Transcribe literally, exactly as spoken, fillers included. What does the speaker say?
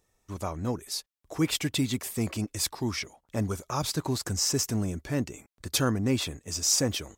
without notice. Quick strategic thinking is crucial, and with obstacles consistently impending, determination is essential